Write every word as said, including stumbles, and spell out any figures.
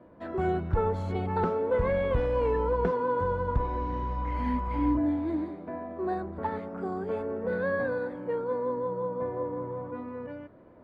물 곳이 없네요. 그대 내 맘 알고 있나요?